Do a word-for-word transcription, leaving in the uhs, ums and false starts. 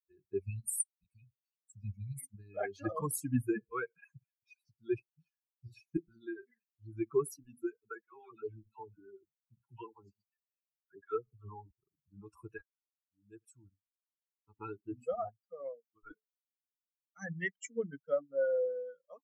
des vices. Okay? C'est des vices, mais D'accord. je les consumisais. Ouais. je, les, je, les, je les ai consumisés. D'accord? En ajoutant de pouvoir dans les vies. D'accord? Venant de notre terre. Neptune. On parle de Neptune. D'accord. Ouais. Ah, Neptune, comme. Euh... Ok,